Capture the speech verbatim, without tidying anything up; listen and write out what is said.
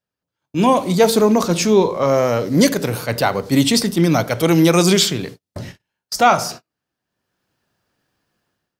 Но я все равно хочу э, некоторых хотя бы перечислить имена, которые мне разрешили. Стас.